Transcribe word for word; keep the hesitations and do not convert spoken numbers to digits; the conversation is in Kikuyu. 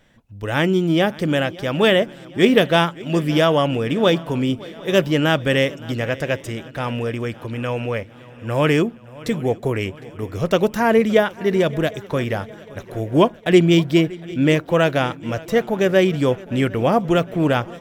mbura nyinyi ya kĩmera kĩa mwere yoiraga mũthia wa mweri wa ikũmi ĩgathiĩ na mbere nginya gatagatĩ ka mweri wa ikũmi na ũmwe. No rĩu tiguo kũrĩ, ndũngĩhota gũtarĩria rĩrĩa mbura ĩkoira, na koguo arĩmi aingĩ mekoraga matekũgetha irio nĩ ũndũ wa mbura kura